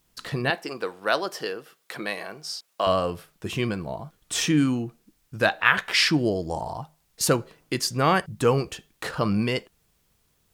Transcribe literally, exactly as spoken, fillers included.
connecting the relative commands of the human law to the actual law. So it's not don't commit